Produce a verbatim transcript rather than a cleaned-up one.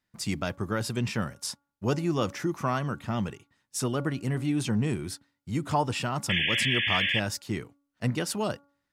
To you by Progressive Insurance. Whether you love true crime or comedy, celebrity interviews or news, you call the shots on what's in your podcast queue. And guess what?